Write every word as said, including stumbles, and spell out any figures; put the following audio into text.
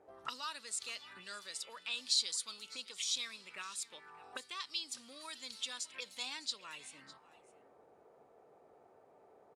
A lot of us get nervous or anxious when we think of sharing the gospel, but that means more than just evangelizing.